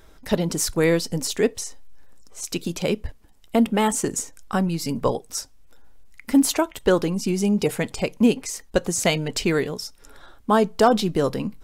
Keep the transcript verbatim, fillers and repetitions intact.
cut into squares and strips, sticky tape, and masses. I'm using bolts. Construct buildings using different techniques, but the same materials. My dodgy building